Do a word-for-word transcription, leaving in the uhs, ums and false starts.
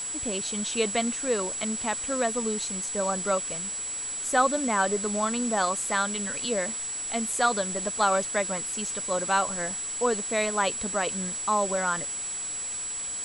temptation she had been true and kept her resolution still unbroken. Seldom now did the warning bells sound in her ear, and seldom did the flower's fragrance cease to float about her, or the fairy light to brighten all whereon it